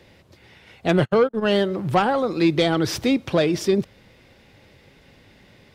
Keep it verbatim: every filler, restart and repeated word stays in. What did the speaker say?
And the herd ran violently down a steep place in